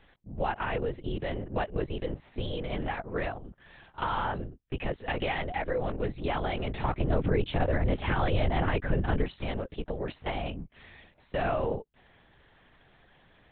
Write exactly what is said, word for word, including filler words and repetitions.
what I was even, what was even seen in that room. Um, because, again, everyone was yelling and talking over each other in Italian, and I couldn't understand what people were saying. So